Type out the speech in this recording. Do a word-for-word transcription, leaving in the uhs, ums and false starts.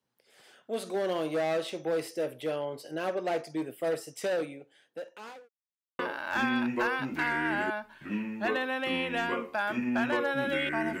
What's going on, y'all? It's your boy Steph Jones, and I would like to be the first to tell you that I...